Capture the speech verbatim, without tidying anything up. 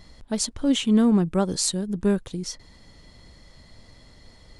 I suppose you know my brothers, sir, the Berkeleys.